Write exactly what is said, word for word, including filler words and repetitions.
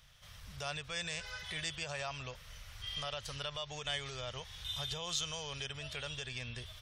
దానిపైనే టీడీపీ హయాంలో నారా చంద్రబాబు నాయుడు గారు హజ్ హౌస్ను నిర్మించడం జరిగింది.